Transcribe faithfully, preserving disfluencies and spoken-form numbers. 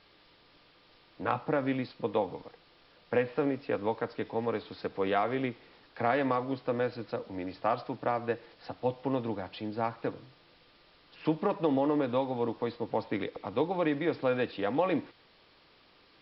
Napravili smo dogovor. Predstavnici advokatske komore su se pojavili krajem avgusta meseca u Ministarstvu pravde sa potpuno drugačijim zahtevom. Suprotnom onome dogovoru koji smo postigli. A dogovor je bio sledeći. Ja molim